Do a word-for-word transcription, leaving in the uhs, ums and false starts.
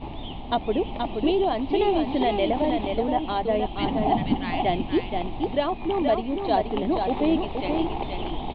అప్పుడు అప్పుడు మీరు అంచనా వేసిన నెలవారీ నెలవుల ఆదాయ ఆదాయానికి దానికి గ్రాఫ్లు మరియు చార్టులను ఉపయోగించండి.